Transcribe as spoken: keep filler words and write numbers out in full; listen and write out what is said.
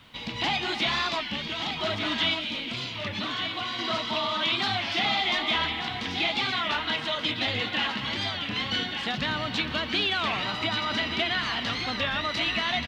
Ed usiamo un po' troppo di ugini, ma quando fuori noi ce ne andiamo, chiediamo a mai soldi per il tram. Se abbiamo un cinquantino, non stiamo a temperare, non compriamo sigarette.